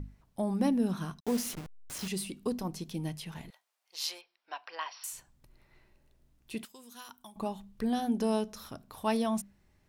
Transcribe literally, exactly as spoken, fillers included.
On m'aimera aussi si je suis authentique et naturelle. J'ai ma place. Tu trouveras encore plein d'autres croyances